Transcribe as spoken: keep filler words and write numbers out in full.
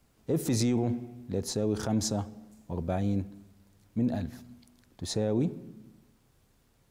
اف زيرو اللي تساوي خمسة وأربعين من ألف تساوي